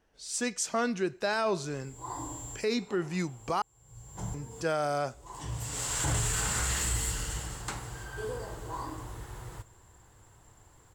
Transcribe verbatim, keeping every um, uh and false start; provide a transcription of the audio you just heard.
six hundred thousand pay-per-view buy. And, uh,